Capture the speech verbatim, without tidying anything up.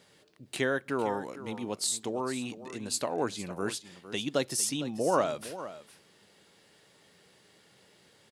character or maybe what story in the Star Wars universe that you'd like to see more of.